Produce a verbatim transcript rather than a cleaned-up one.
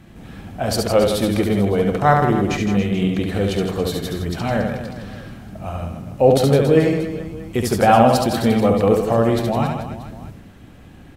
as opposed to giving away the property which you may need because you're closer to retirement. Um, ultimately, it's a balance between what both parties want.